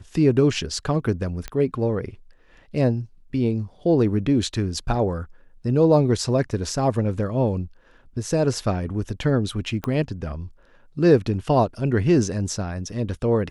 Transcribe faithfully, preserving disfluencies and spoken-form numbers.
Theodosius conquered them with great glory, and, being wholly reduced to his power, they no longer selected a sovereign of their own, but satisfied with the terms which he granted them, lived and fought under his ensigns and authority.